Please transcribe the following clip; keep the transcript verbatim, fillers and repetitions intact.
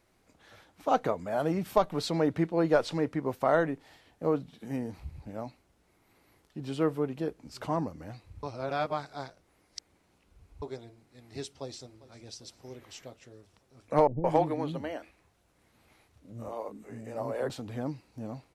Fuck him, man. He fucked with so many people. He got so many people fired. He, it was, he, you know, he deserved what he get. It's karma, man. Well, I, I, I, Hogan in, in his place in, I guess, this political structure of. of oh, Hogan was the man. Uh, you know, Erickson to him, you know.